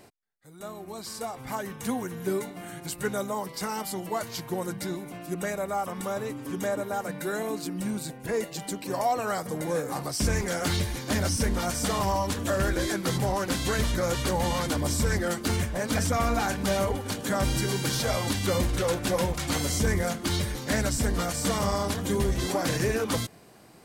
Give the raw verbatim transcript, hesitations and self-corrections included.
Hello, what's up? How you doing, Lou? It's been a long time, so what you gonna do? You made a lot of money, you met a lot of girls, your music paid, you took you all around the world. I'm a singer, and I sing my song early in the morning, break of dawn. I'm a singer, and that's all I know. Come to the show, go, go, go. I'm a singer, and I sing my song. Do you wanna hear my